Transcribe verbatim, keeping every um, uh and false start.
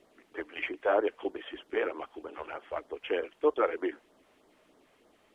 plebiscitaria, come si spera, ma come non è affatto certo, sarebbe il